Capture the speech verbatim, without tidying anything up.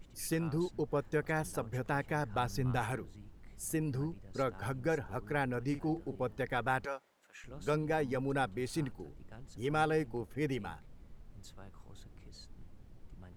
सिन्धु उपत्यका सभ्यताका बासिन्दाहरू सिन्धु र घग्गर हक्रा नदीको उपत्यकाबाट गङ्गा यमुना बेसिनको हिमालयको फेदीमा